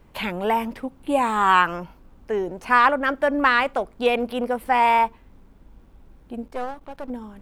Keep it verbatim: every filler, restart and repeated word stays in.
แข็งแรงทุกอย่างตื่นเช้ารดน้ำต้นไม้ตกเย็นกินกาแฟกินโจ๊กแล้วก็นอน